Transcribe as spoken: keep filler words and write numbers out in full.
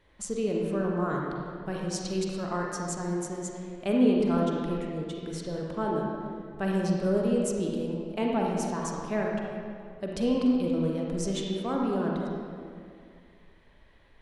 and fertile mind, by his taste for arts and sciences, and the intelligent patronage he bestowed upon them, by his ability in speaking, and by his facile character, obtained in Italy a position far beyond